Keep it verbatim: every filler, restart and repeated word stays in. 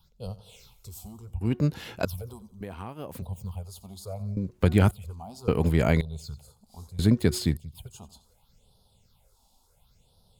Ja, die Vögel brüten. Also wenn du mehr Haare auf dem Kopf noch hättest, würde ich sagen, bei dir hat sich eine Meise irgendwie eingenistet. Und die singt jetzt, die, die zwitschert.